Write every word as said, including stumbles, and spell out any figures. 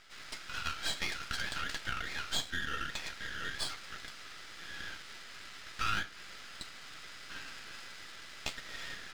feelings I talked about, you know, superiority and inferiority and so forth. But